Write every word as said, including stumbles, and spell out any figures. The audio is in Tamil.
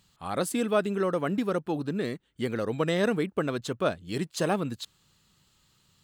அரசியல்வாதிங்களோட வண்டி வரப்போகுதுன்னு எங்கள ரொம்ப நேரம் வெயிட் பண்ண வச்சப்ப எரிச்சலா வந்துச்சு.